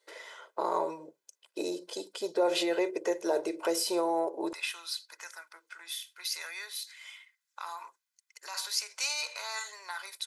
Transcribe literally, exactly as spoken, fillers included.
euh, qui, qui, qui doivent gérer peut-être la dépression ou des choses peut-être un peu plus, plus sérieuses. Euh, la société, elle, n'arrive